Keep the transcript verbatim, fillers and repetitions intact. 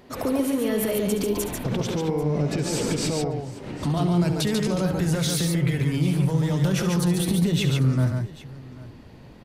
А то, что отец писал... Манана телтларах пейзаж семигерни, вол ялда шуралзаюс нездечигенна.